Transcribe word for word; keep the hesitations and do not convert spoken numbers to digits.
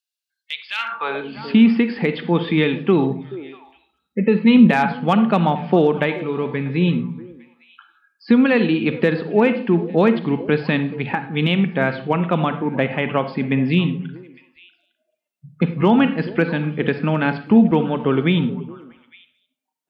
Example C six H four C l two. It is named as one comma four dichlorobenzene. Similarly, if there is O H two O H group present, we, we name it as one comma two dihydroxybenzene. If bromine is present, it is known as two bromotoluene.